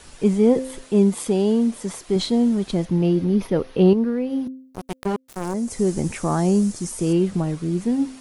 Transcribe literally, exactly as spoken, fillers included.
Is this insane suspicion which has made me so angry at my friends who have been trying to save my reason?